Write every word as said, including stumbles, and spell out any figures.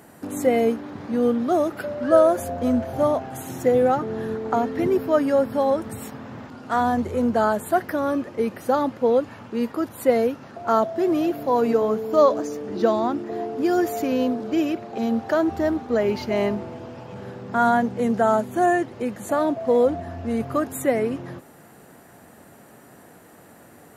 Say, you look lost in thought, Sarah. A penny for your thoughts. And in the second example, we could say, a penny for your thoughts, John. You seem deep in contemplation. And in the third example, we could say,